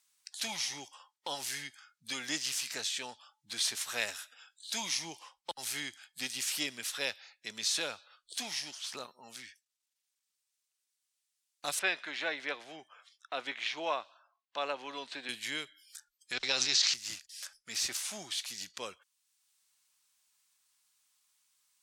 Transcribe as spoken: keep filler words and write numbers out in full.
toujours en vue de l'édification de ses frères, toujours en vue d'édifier mes frères et mes sœurs, toujours cela en vue. Afin que j'aille vers vous avec joie par la volonté de Dieu. Et regardez ce qu'il dit. Mais c'est fou ce qu'il dit Paul.